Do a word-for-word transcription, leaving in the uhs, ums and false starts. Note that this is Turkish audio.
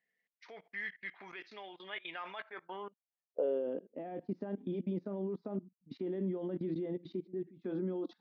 çok büyük bir kuvvetin olduğuna inanmak ve bu e, eğer ki sen iyi bir insan olursan bir şeylerin yoluna gireceğini, bir şekilde bir çözüm yolu